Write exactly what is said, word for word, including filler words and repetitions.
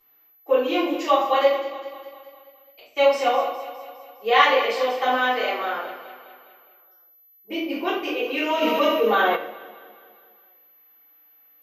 kon yimɓe coof waɗe sew sew yaade e sos tamaate e maaro liɗɗi goɗɗi e irooji goɗɗi maayo